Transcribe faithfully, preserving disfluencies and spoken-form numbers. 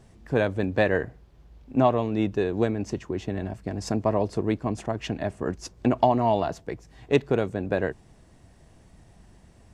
could have been better. Not only the women's situation in Afghanistan, but also reconstruction efforts, and on all aspects. It could have been better.